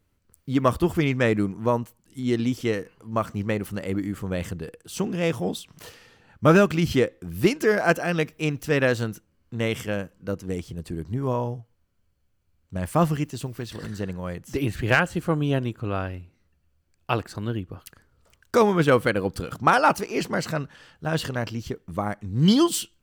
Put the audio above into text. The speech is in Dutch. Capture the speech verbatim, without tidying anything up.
je mag toch weer niet meedoen, want je liedje mag niet meedoen van de E B U vanwege de songregels. Maar welk liedje wint er uiteindelijk in tweeduizend negen? Dat weet je natuurlijk nu al. Mijn favoriete Songfestival-inzending ooit. De inspiratie voor Mia Nicolai. Alexander Rybak. Komen we zo verder op terug. Maar laten we eerst maar eens gaan luisteren naar het liedje waar Niels